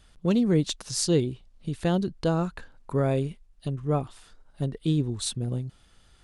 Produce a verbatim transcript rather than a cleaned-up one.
When he reached the sea, he found it dark, grey, and rough, and evil-smelling.